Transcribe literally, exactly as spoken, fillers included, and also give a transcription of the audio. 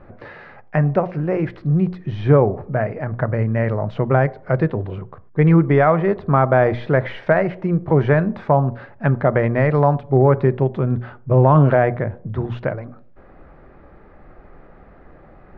En dat leeft niet zo bij M K B Nederland, zo blijkt uit dit onderzoek. Ik weet niet hoe het bij jou zit, maar bij slechts vijftien procent van M K B Nederland behoort dit tot een belangrijke doelstelling.